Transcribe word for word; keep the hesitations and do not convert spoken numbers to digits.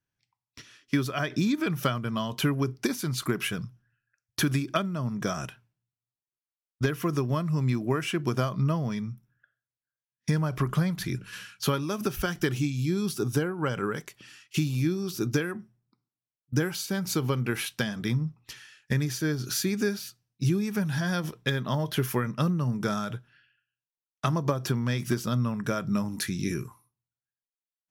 He goes, I even found an altar with this inscription, to the unknown God. Therefore, the one whom you worship without knowing, him I proclaim to you. So I love the fact that he used their rhetoric. He used their, their sense of understanding. And he says, see this? You even have an altar for an unknown God. I'm about to make this unknown God known to you.